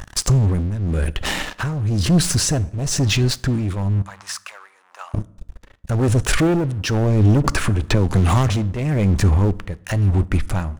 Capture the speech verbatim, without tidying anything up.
Stone remembered how he used to send messages to Yvonne by this carrier dumb, and with a thrill of joy looked for the token, hardly daring to hope that any would be found.